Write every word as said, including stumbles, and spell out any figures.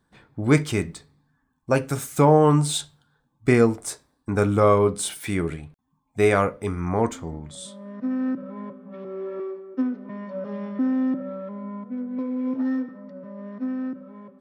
wicked, like the thorns built in the Lord's fury. They are immortals.